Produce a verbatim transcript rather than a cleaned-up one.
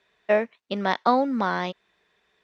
in my own mind